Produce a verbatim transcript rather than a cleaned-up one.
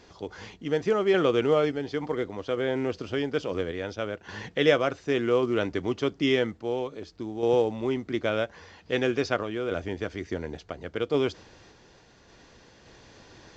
Y menciono bien lo de Nueva Dimensión porque, como saben nuestros oyentes, o deberían saber, Elia Barceló durante mucho tiempo estuvo muy implicada en el desarrollo de la ciencia ficción en España. Pero todo esto